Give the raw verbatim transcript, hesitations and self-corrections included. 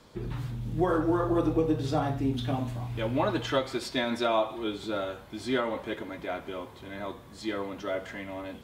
Where, where, where, the, where the design themes come from. Yeah, one of the trucks that stands out was uh, the Z R one pickup my dad built, and it had Z R one drivetrain on it.